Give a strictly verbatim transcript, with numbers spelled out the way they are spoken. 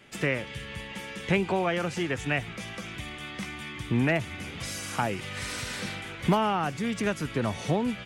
して天候がよろしいですねね。はい、まあじゅういちがつっていうのは本